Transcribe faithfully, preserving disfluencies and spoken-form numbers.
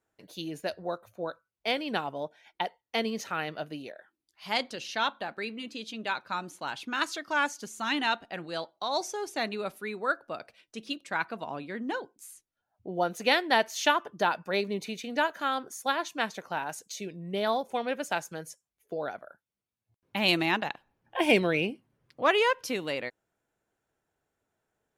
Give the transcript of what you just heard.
keys that work for any novel at any time of the year. Head to shop.braveNewTeaching.com slash masterclass to sign up, and we'll also send you a free workbook to keep track of all your notes. Once again, that's shop.bravenewteaching.com slash masterclass to nail formative assessments forever. Hey, Amanda. Hey, Marie. What are you up to later?